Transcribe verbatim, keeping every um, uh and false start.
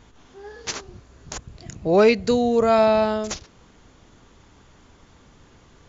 Ой, дура!